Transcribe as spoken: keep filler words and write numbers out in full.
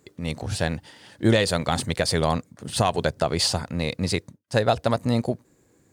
niin kuin sen yleisön kanssa, mikä silloin on saavutettavissa, niin, niin sit se ei välttämättä niin kuin